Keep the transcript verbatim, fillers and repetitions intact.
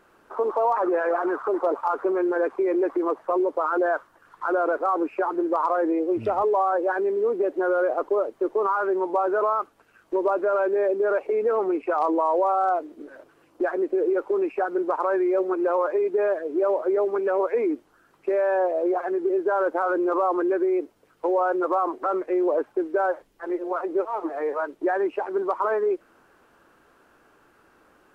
سلطة واحدة، يعني السلطة الحاكمة الملكية التي متسلطة على على رقاب الشعب البحريني، وإن شاء الله يعني من وجهة نظري تكون هذه مبادرة مبادرة لرحيلهم إن شاء الله، ويعني يكون الشعب البحريني يوم له عيد يوم له عيد يعني بإزالة هذا النظام الذي هو نظام قمعي واستبداد يعني وإجرامي أيضا. يعني الشعب البحريني